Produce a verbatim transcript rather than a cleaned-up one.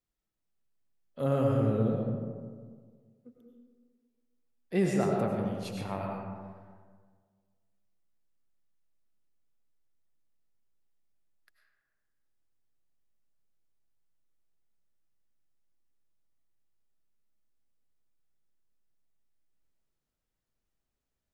Aham. Exatamente, cara.